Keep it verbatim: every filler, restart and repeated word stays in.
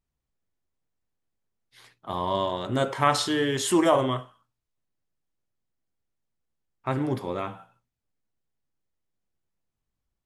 哦，那它是塑料的吗？它是木头的啊